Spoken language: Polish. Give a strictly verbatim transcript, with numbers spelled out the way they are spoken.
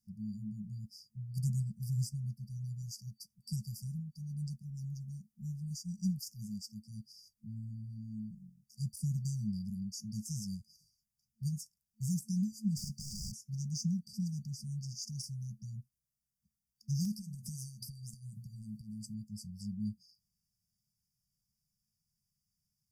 Gdyby wyślemy tutaj na warsztat kilka firm, to nie będzie problemu, żeby właśnie im wskazać takie, takie twardelne wręcz decyzje. Więc zastanówmy się teraz, gdybyś mógł chwilę poświęcić czasu na to, jakie decyzje twoim zdaniem powinien podjąć Microsoft, żeby